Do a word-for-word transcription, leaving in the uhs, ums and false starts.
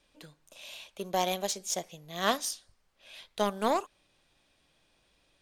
την παρέμβαση της Αθηνάς, τον όρκο